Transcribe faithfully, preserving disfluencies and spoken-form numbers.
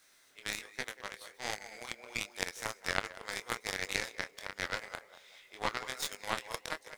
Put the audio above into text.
y me dijo que me pareció como muy, muy interesante, algo que me dijo que debería engancharme a verla. Igual me mencionó, hay otra que